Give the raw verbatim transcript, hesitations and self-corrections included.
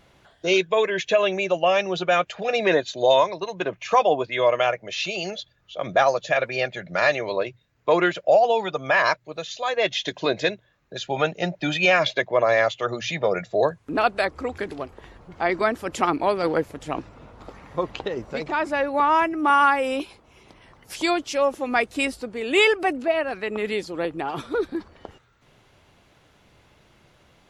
The voter's telling me the line was about twenty minutes long, a little bit of trouble with the automatic machines. Some ballots had to be entered manually. Voters all over the map with a slight edge to Clinton. This woman enthusiastic when I asked her who she voted for. Not that crooked one. I went for Trump, all the way for Trump. Okay, thank Because you. I want my future for my kids to be a little bit better than it is right now.